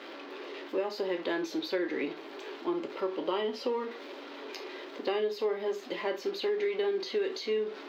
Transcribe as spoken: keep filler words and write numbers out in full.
We also have done some surgery on the purple dinosaur. The dinosaur has had some surgery done to it too.